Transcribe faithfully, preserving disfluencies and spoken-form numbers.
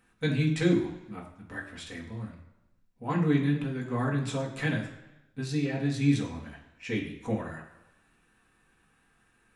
Then he, too, left the breakfast table, and, wandering into the garden, saw Kenneth busy at his easel in a shady corner.